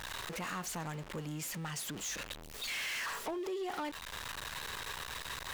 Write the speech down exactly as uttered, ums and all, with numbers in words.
افسران پلیس مسئول شد. عمده آن